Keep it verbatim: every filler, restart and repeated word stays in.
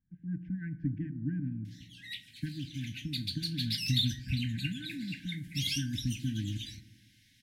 if we're trying to get rid of everything so the government can just come in, and I'm not saying conspiracy theories,